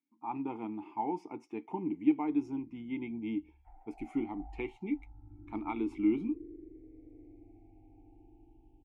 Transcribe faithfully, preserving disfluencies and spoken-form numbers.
anderen Haus als der Kunde. Wir beide sind diejenigen, die das Gefühl haben, Technik kann alles lösen.